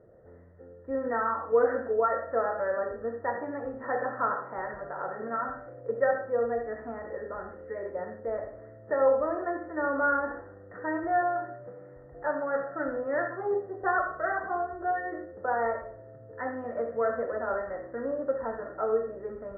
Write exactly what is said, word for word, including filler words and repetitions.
do not work whatsoever. Like the second that you touch a hot pan with the oven on, it just feels like your hand is going straight against it. So Williams-Sonoma, kind of a more premier place to shop for home goods, but I mean, it's worth it with oven mitts for me because I'm always using things